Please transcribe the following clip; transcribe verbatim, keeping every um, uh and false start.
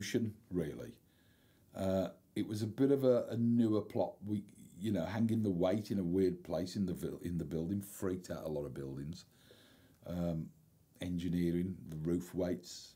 really. Uh, it was a bit of a, a newer plot. We, you know, hanging the weight in a weird place in the in the building freaked out a lot of buildings. Um, engineering, the roof weights,